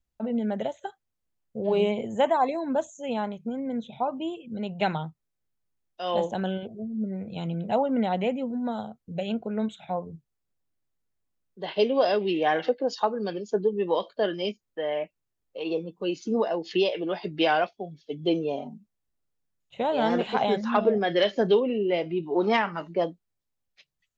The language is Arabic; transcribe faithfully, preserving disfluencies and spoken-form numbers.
صحابي من المدرسة، امم. وزاد عليهم بس يعني اتنين من صحابي من الجامعة. بس اه. اما ال- من يعني من الاول من اعدادي وهم باقيين كلهم صحابي. ده حلو قوي على فكرة، اصحاب المدرسة دول بيبقوا اكتر ناس آه، يعني كويسين واوفياء بالواحد بيعرفهم في الدنيا يعني. فعلا يعني انا عندك حق بحس ان يعني. اصحاب المدرسة دول بيبقوا نعمة بجد.